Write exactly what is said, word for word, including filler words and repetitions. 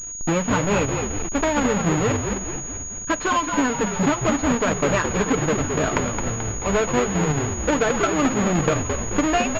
예산을 해당하는 돈을 하청업체한테 구상권 청구할 거냐 이렇게 물어봤어요. 어, 날카로운, 어, 날카로운 질문이죠. 근데